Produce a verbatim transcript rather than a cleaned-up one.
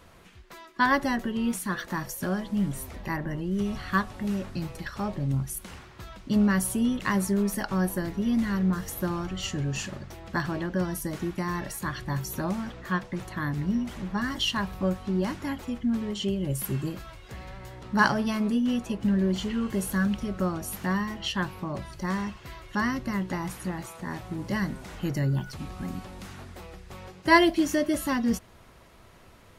فقط درباره سخت افزار نیست، درباره حق انتخاب ماست. این مسیر از روز آزادی نرم افزار شروع شد و حالا به آزادی در سخت افزار، حق تعمیر و شفافیت در تکنولوژی رسیده و آینده تکنولوژی رو به سمت بازتر، شفافتر و در دسترستر بودن هدایت می‌کنیم. در اپیزود صد و